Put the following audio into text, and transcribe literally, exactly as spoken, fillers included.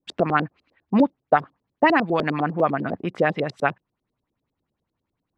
Mutta tänä vuonna mä oon huomannut, että itse asiassa